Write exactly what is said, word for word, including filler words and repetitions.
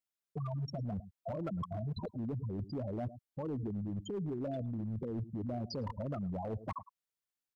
關心啊，可能講出呢一步之後咧，我哋仍然需要咧面對住咧，即係可能有法